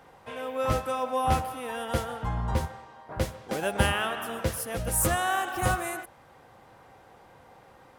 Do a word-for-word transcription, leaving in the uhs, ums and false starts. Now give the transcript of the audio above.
We'll go walking where the mountains have the sun coming.